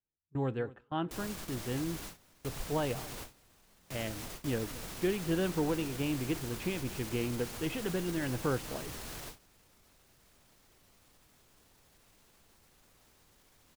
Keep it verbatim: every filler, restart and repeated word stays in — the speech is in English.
nor their conference is in the playoffs. And, you know, good to them for winning a game to get to the championship game, but they shouldn't have been in there in the first place.